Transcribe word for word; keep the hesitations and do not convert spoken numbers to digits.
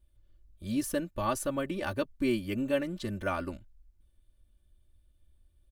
ஈசன் பாசமடி அகப்பேய் எங்ஙனஞ் சென்றாலும்